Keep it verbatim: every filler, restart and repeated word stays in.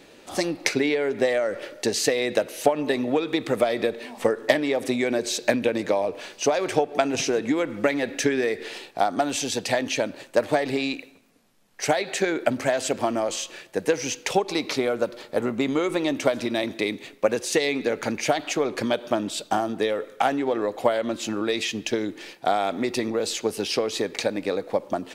Nothing clear there to say that funding will be provided for any of the units in Donegal. So I would hope, Minister, that you would bring it to the uh, Minister's attention that while he tried to impress upon us that this was totally clear that it would be moving in twenty nineteen, but it's saying their contractual commitments and their annual requirements in relation to uh, meeting risks with associated clinical equipment.